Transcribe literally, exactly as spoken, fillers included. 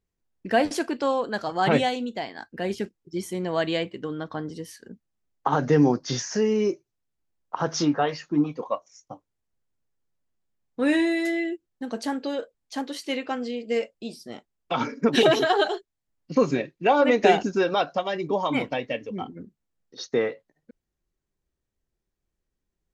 外食となんか割合みたいな、はい、外食自炊の割合ってどんな感じです？あ、でも自炊はち、外食にとかさ。えー、なんかちゃんと、ちゃんとしてる感じでいいですね。あそうですね。ラーメンと言いつつ、まあたまにご飯も炊いたりとかして、